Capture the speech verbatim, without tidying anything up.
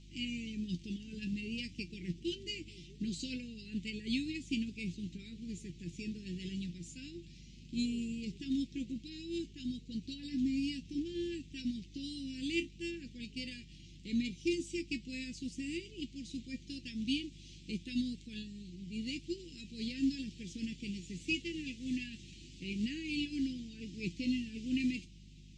hemos tomado las medidas que corresponde, no solo ante la lluvia, sino que es un trabajo que se está haciendo desde el año pasado y estamos preocupados, estamos con todas las medidas tomadas, estamos todos alerta a cualquier emergencia que pueda suceder y por supuesto también estamos con Videco apoyando a las personas que necesiten alguna eh, nylon o estén en alguna emergencia.